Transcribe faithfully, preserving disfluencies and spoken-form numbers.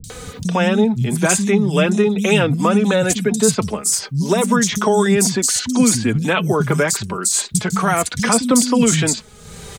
planning, investing, lending, and money management disciplines. Leverage Corient's exclusive network of experts to craft custom solutions